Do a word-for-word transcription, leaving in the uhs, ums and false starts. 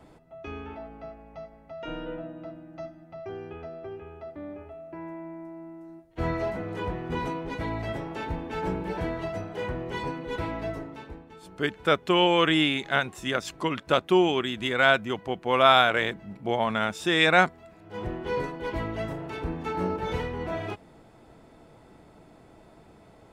Spettatori, anzi ascoltatori di Radio Popolare, buonasera.